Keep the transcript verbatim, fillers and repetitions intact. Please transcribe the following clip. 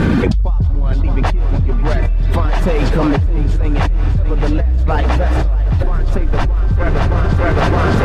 Hip hop one, leaving kids in your breath. Fonte coming, singing, for the left like that. Fonte the